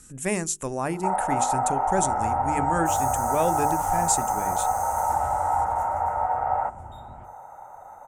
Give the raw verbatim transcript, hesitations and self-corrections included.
advanced, the light increased until presently we emerged into well-lighted passageways.